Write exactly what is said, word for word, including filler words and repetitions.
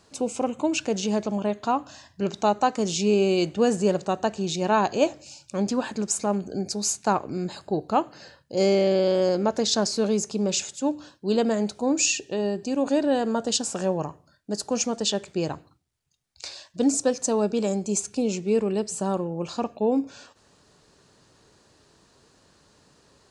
توفر لكمش. كتجي هاد المريقه بالبطاطا، كتجي دواز ديال البطاطا كيجي رائع. عندي واحد البصله متوسطه محكوكه، أه مطيشه سوريز كما شفتوا، ولا ما عندكمش أه ديروا غير مطيشه صغيره، ما تكونش مطيشه كبيره. بالنسبه للتوابل عندي سكينجبير والابزار والخرقوم